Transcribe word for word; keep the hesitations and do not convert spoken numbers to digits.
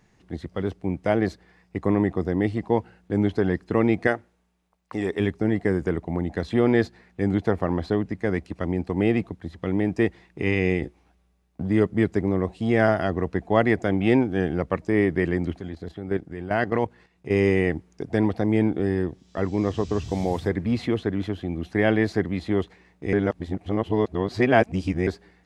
principales puntales económicos de México, la industria electrónica, electrónica de telecomunicaciones, la industria farmacéutica, de equipamiento médico principalmente, eh, biotecnología, agropecuaria también, eh, la parte de la industrialización de, del agro. Eh, tenemos también eh, algunos otros como servicios, servicios industriales, servicios eh, de la, la digidez,